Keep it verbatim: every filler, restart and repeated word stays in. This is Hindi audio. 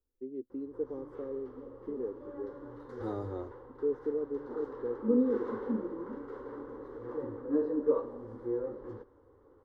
देखिए तीन से पाँच साल की रहती है। हाँ हाँ तो उसके बाद उसका